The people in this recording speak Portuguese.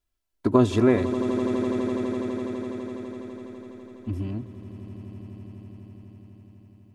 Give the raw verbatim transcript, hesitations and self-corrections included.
Tu gosta de ler? Uhum.